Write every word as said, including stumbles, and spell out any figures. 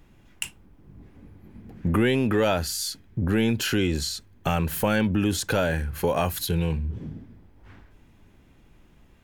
Green grass, green trees, and fine blue sky for afternoon.